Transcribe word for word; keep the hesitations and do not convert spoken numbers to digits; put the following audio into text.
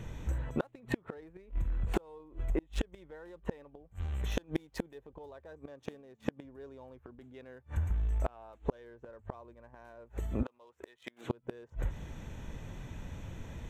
nothing too crazy. So it should be very obtainable. It shouldn't be too difficult. Like I mentioned, it should be really only for beginner uh, players that are probably going to have the most issues with this.